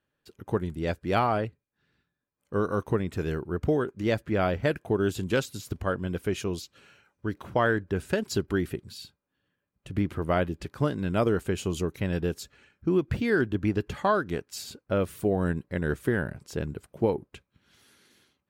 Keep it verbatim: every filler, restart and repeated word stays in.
according to the F B I, or, or according to the report, the F B I headquarters and Justice Department officials required defensive briefings to be provided to Clinton and other officials or candidates who appeared to be the targets of foreign interference, end of quote.